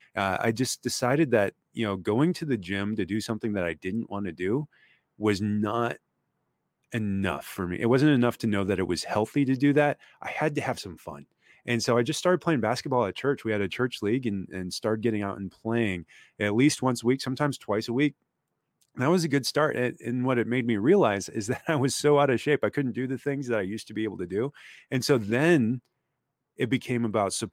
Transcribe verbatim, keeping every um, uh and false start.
uh, I just decided that, you know, going to the gym to do something that I didn't want to do was not enough for me. It wasn't enough to know that it was healthy to do that. I had to have some fun. And so I just started playing basketball at church. We had a church league and, and started getting out and playing at least once a week, sometimes twice a week. And that was a good start. And what it made me realize is that I was so out of shape. I couldn't do the things that I used to be able to do. And so then it became about support.